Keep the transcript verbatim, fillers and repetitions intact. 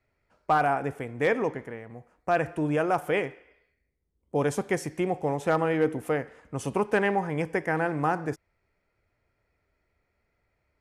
para defender lo que creemos, para estudiar la fe. Por eso es que existimos Conoce, Ama, Vive tu Fe. Nosotros tenemos en este canal más de